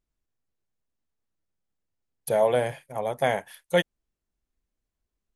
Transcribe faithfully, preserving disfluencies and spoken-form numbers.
แจ๋วเลยเอาแล้วแต่ก็